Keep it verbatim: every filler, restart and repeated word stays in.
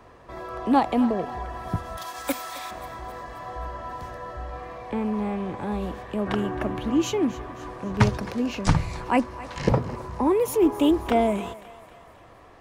not Embo. And then I, it'll be completion. It'll be a completion. I honestly think that